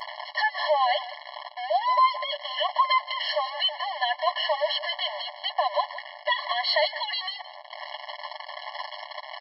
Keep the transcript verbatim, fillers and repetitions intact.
সমৃদ্ধ নাটক সংস্কৃতির দীপ্তি পাবো তা আশাই করিনি।